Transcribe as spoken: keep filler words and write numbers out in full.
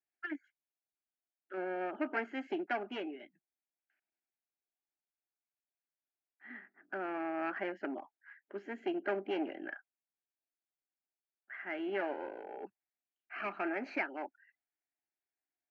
呃，会不会是行动电源？呃，还有什么？不是行动电源呢、还有，好好难想哦。